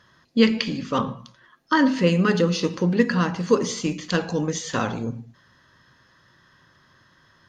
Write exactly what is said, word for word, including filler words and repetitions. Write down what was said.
Jekk iva, għalfejn ma ġewx ippubblikati fuq is-sit tal-Kummissarju?